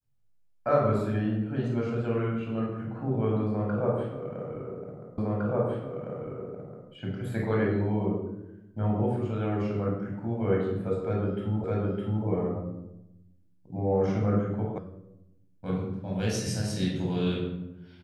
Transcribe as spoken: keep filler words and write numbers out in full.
Ah bah c'est il, il doit choisir le chemin le plus court euh, dans un graphe. euh, dans un graphe. euh, je sais plus c'est quoi les mots, euh, mais en gros, faut choisir le chemin le plus court euh, qui ne fasse pas de tour, pas de tour. euh, bon, un chemin le plus court, quoi. Ouais, en vrai, c'est ça, c'est pour, euh,